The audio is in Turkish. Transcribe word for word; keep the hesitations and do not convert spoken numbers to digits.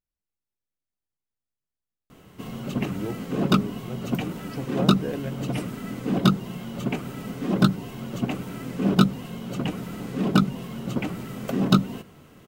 Yok. Çok rahat değerleneceğiz.